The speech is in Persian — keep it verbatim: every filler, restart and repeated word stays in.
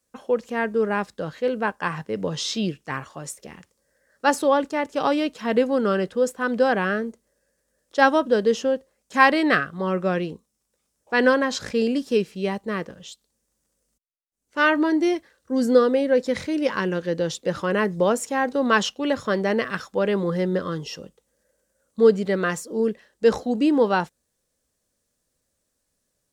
خورد کرد و رفت داخل و قهوه با شیر درخواست کرد. و سوال کرد که آیا کره و نان توست هم دارند؟ جواب داده شد کره نه، مارگارین. و نانش خیلی کیفیت نداشت. فرمانده روزنامه‌ای را که خیلی علاقه داشت بخواند باز کرد و مشغول خواندن اخبار مهم آن شد. مدیر مسئول به خوبی موفق